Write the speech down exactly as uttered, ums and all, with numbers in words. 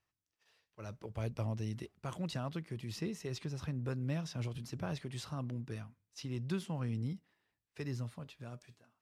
Voilà, pour parler de parentalité. Par contre, il y a un truc que tu sais, c'est est-ce que ça sera une bonne mère si un jour tu te sépares, est-ce que tu seras un bon père? Si les deux sont réunis, fais des enfants et tu verras plus tard.